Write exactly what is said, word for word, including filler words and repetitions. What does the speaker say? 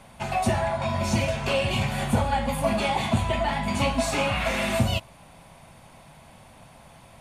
从来不敷衍的半点惊喜。